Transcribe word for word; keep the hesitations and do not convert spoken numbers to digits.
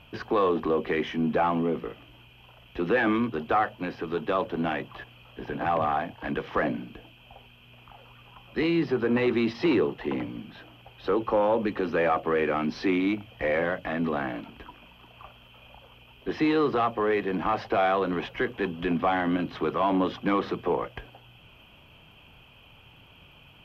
undisclosed location downriver. To them, the darkness of the Delta night is an ally and a friend. These are the Navy SEAL teams, so called because they operate on sea, air, and land. The SEALs operate in hostile and restricted environments with almost no support.